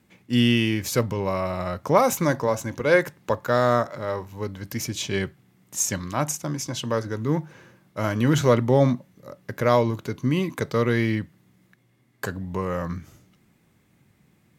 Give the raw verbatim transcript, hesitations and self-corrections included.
И все было классно, классный проект, пока в две тысячи семнадцатом, если не ошибаюсь, году не вышел альбом A Crowd Looked at Me, который как бы